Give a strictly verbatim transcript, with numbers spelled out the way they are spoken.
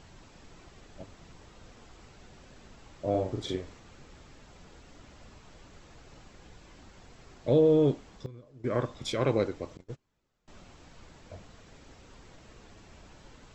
어, 그치. 어, 그거는 우리 알아, 같이 알아봐야 될 것 같은데.